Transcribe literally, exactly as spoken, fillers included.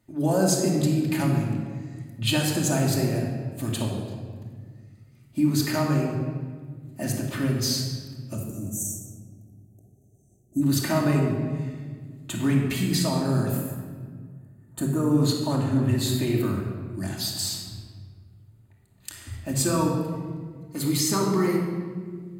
was indeed coming, just as Isaiah foretold. He was coming as the Prince of Peace. He was coming to bring peace on earth to those on whom his favor rests. And so, as we celebrate